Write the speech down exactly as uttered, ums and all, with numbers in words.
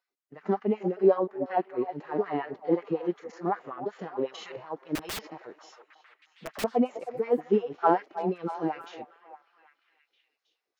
The company Nubia opened factory in Thailand indicated to smartphone sellers should help in these efforts. The company's X Z select premium selection